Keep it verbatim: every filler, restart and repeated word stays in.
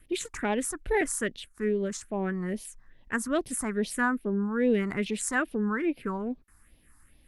you should try to suppress such foolish fondness, as well to save your son from ruin as yourself from ridicule.